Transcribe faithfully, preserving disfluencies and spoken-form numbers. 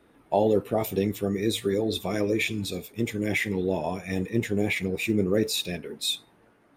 All are profiting from Israel's violations of international law and international human rights standards.